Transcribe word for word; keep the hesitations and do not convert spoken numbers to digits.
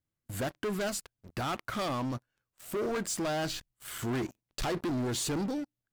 vectorvest.com forward slash free. Type in your symbol,